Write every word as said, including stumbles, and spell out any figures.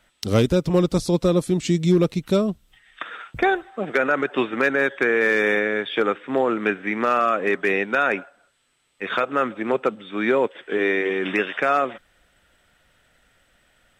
ראית אתמול את עשרות האלפים שהגיעו לכיכר? כן, הפגנה מתוזמנת אה, של השמאל, מזימה אה, בעיניי, אחד מהמזימות הבזויות, אה, לרכב